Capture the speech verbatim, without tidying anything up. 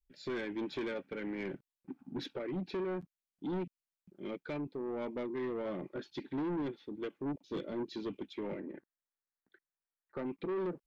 с вентиляторами испарителя и кантового обогрева остекления для функции антизапотевания. Контроллер